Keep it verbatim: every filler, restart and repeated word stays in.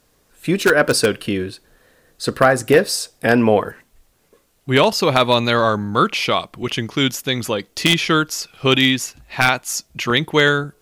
future episode cues, surprise gifts, and more. We also have on there our merch shop, which includes things like t-shirts, hoodies, hats, drinkware,